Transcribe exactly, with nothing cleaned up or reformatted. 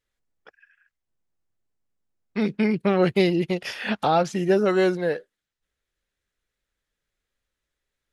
वही। आप सीरियस हो गए उसमें।